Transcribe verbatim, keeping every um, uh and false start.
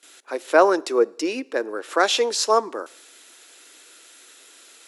I fell into a deep and refreshing slumber.